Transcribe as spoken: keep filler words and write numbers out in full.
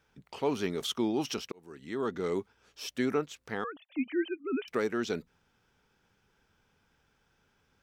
Closing of schools just over a year ago, students, parents, teachers, administrators, and